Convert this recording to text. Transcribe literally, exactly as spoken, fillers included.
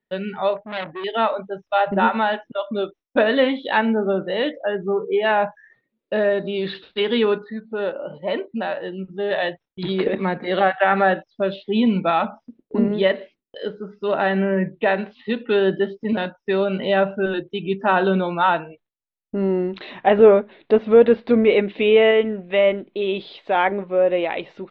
drin auf Madeira und das war Mhm. damals noch 'ne völlig andere Welt, also eher, äh, die stereotype Rentnerinsel, als die Okay. Madeira damals verschrien war. Und Mhm. jetzt ist es so eine ganz hippe Destination eher für digitale Nomaden. Hm, also, das würdest du mir empfehlen, wenn ich sagen würde: „Ja, ich suche“